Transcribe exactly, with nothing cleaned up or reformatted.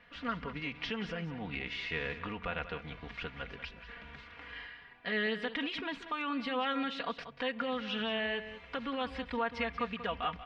Proszę nam powiedzieć, czym zajmuje się Grupa Ratowników Przedmedycznych? Zaczęliśmy swoją działalność od tego, że to była sytuacja covidowa.